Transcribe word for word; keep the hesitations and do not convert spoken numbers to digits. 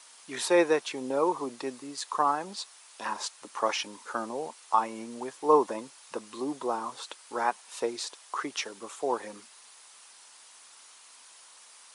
"You say that you know who did these crimes?" asked the Prussian colonel, eyeing with loathing the blue-bloused, rat-faced creature before him.